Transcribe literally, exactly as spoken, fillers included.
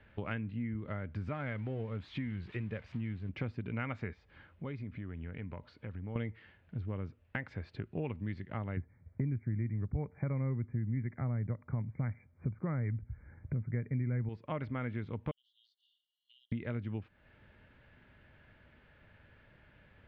and you uh, desire more of Stu's in-depth news and trusted analysis waiting for you in your inbox every morning, as well as access to all of Music Ally's industry-leading reports, head on over to musically.com slash subscribe. Don't forget, indie labels, artist managers, or be eligible for